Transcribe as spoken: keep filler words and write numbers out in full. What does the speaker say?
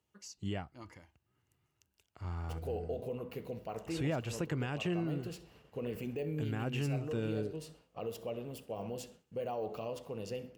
Yeah. Okay. Um, o con, que compartimos so yeah, just like imagine, con el fin de minimizar los riesgos a los cuales nos podamos ver abocados con esa